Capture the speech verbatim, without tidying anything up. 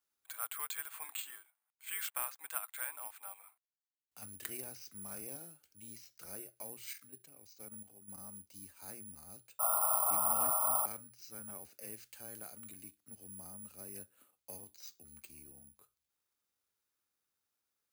Literaturtelefon Kiel. Viel Spaß mit der aktuellen Aufnahme. Andreas Meier liest drei Ausschnitte aus seinem Roman Die Heimat, dem neunten Band seiner auf elf Teile angelegten Romanreihe Ortsumgehung.